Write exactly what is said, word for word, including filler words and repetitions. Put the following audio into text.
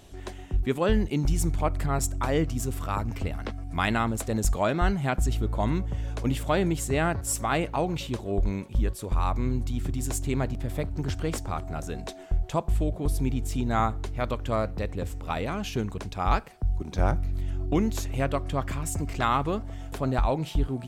Wir wollen in diesem Podcast all diese Fragen klären. Mein Name ist Dennis Grollmann, herzlich willkommen und ich freue mich sehr, zwei Augenchirurgen hier zu haben, die für dieses Thema die perfekten Gesprächspartner sind. Top-Fokus-Mediziner Herr Doktor Detlef Breyer, schönen guten Tag. Guten Tag. Und Herr Doktor Carsten Klabe von der Augenchirurgie